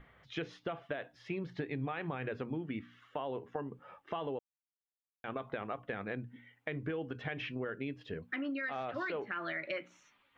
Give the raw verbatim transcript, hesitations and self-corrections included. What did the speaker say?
just stuff that seems to, in my mind, as a movie, follow from follow down, up, down, up, down, and and build the tension where it needs to. I mean, you're a storyteller. Uh, so, it's